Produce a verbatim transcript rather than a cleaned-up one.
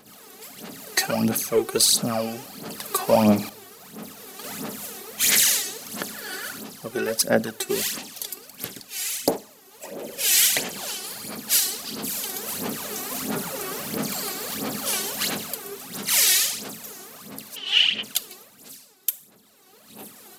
Come to focus now the coin. Okay, let's add it to it.